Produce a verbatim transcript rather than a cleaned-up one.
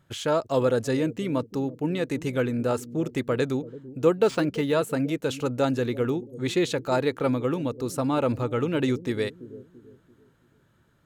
ವರ್ಷ ಅವರ ಜಯಂತಿ ಮತ್ತು ಪುಣ್ಯತಿಥಿಗಳಿಂದ ಸ್ಫೂರ್ತಿ ಪಡೆದು ದೊಡ್ಡ ಸಂಖ್ಯೆಯ ಸಂಗೀತ ಶ್ರದ್ಧಾಂಜಲಿಗಳು, ವಿಶೇಷ ಕಾರ್ಯಕ್ರಮಗಳು ಮತ್ತು ಸಮಾರಂಭಗಳು ನಡೆಯುತ್ತಿವೆ.